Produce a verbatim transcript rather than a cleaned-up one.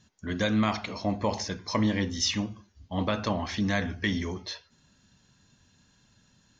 Le Danemark remporte cette première édition en battant en finale le pays hôte.